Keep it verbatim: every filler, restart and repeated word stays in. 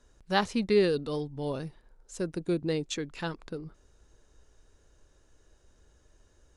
"That he did, old boy," said the good-natured captain.